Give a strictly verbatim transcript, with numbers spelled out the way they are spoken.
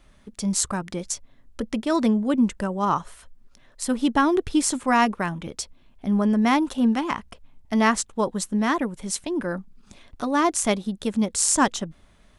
and scrubbed it, but the gilding wouldn't go off. So he bound a piece of rag round it, and when the man came back and asked what was the matter with his finger, the lad said he'd given it such a